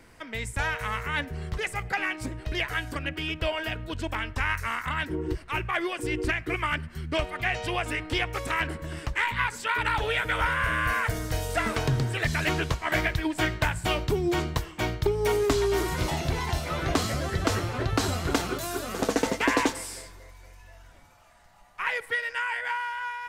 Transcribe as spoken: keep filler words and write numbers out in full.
Mesa and play some Kalanchi, play Anthony B, don't let Kuchu Banta and Alba Rosie Gentleman, don't forget Josie Capleton. Hey, Astrada, who you are? So, select a little bit of reggae music, that's so cool. Next! Are you feeling alright?